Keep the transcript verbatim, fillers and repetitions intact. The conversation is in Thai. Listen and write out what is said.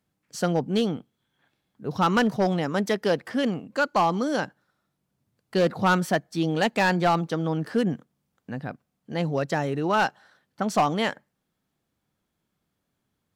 สงบนิ่งหรือความมั่นคงเนี่ยมันจะเกิดขึ้นก็ต่อเมื่อเกิดความสัตย์จริงและการยอมจำนนขึ้นนะครับในหัวใจหรือว่าทั้งสองเนี่ย